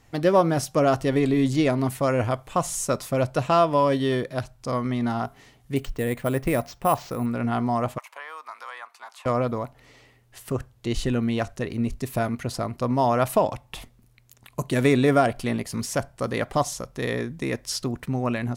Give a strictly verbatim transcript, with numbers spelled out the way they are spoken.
Men det var mest bara att jag ville ju genomföra det här passet, för att det här var ju ett av mina viktigare kvalitetspass under den här marafartsperioden. Det var egentligen att köra då fyrtio kilometer i nittiofem procent av marafart. Och jag ville ju verkligen liksom sätta det passet. Det, det är ett stort mål i den här